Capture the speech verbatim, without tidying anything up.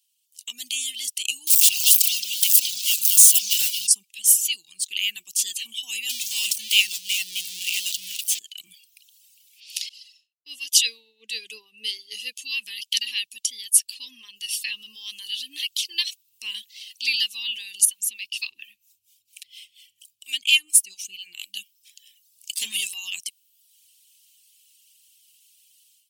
Ja, men det är ju lite oklart om det kommer att, om han som person skulle ena partiet. Han har ju ändå varit en del av ledningen under hela den här tiden. Och vad tror du då, My? Hur påverkar det här partiets kommande fem månader, den här knappa lilla valrörelsen som är kvar? Men en stor skillnad kommer ju vara att